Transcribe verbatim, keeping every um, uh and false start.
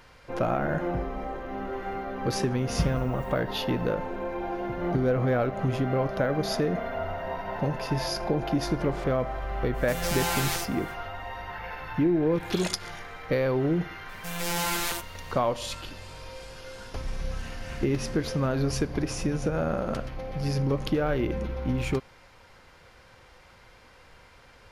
Você vencendo uma partida do Battle Royale com Gibraltar, você conquista, conquista o troféu Apex defensivo. E o outro é o Caustic. Esse personagem você precisa desbloquear ele e jogar